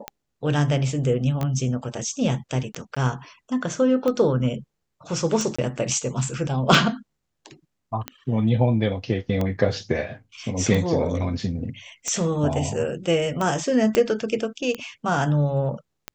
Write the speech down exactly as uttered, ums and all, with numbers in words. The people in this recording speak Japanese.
オランダに住んでる日本人の子たちにやったりとか、なんかそういうことをね、細々とやったりしてます、普段は。あ、もう日本での経験を生かして、その現地の日そう、本人に。そうであす。で、まあ、そういうのやってると時々、まあ、あの、